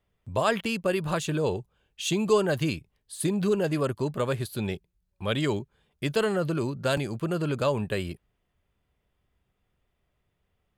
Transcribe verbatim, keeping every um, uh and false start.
బాల్టీ పరిభాషలో, షింగో నది సింధు నది వరకు ప్రవహిస్తుంది మరియు ఇతర నదులు దాని ఉపనదులుగా ఉంటాయి.